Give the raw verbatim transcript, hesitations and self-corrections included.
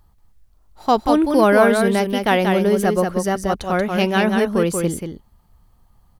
সপোন কোঁৱৰৰ জোনাকী কাৰেঙলৈ যাব খোজা পথৰ হেঙাৰ হৈ পৰিছিল